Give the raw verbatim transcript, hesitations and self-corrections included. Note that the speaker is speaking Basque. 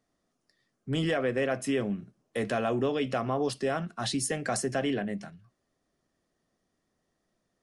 Mila bederatziehun eta laurogeita hamabostean hasi zen kazetari lanetan.